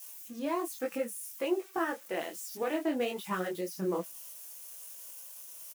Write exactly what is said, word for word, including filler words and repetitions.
Yes, because think about this. What are the main challenges for most